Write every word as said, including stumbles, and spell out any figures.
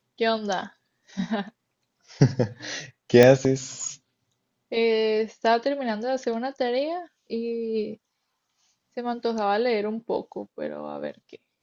¿Qué onda? ¿Qué haces? Eh, estaba terminando de hacer una tarea y se me antojaba leer un poco, pero a ver qué.